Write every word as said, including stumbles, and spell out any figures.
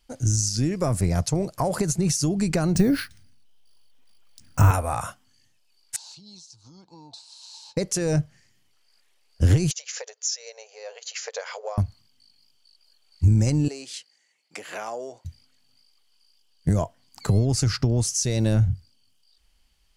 Silberwertung. Auch jetzt nicht so gigantisch. Aber fies, wütend, fette, richtig fette Zähne hier, richtig fette Hauer. Männlich, grau. Ja, große Stoßzähne.